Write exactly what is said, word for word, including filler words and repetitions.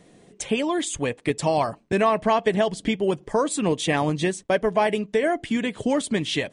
Taylor Swift Guitar. The nonprofit helps people with personal challenges by providing therapeutic horsemanship